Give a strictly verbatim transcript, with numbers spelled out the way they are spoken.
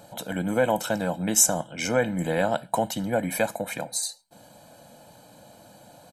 Le nouvel entraîneur messin Joël Muller continue à lui faire confiance.